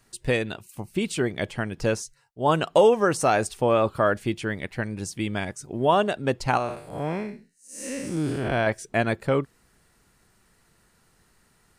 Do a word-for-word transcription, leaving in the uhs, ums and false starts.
pin for featuring Eternatus, one oversized foil card featuring Eternatus V MAX, one metallic X, and a code